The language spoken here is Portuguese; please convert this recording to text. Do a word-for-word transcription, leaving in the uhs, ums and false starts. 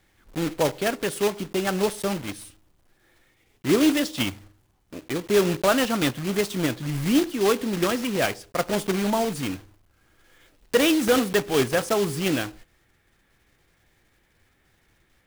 com qualquer pessoa que tenha noção disso. Eu investi, eu tenho um planejamento de investimento de vinte e oito milhões de reais para construir uma usina. Três anos depois, essa usina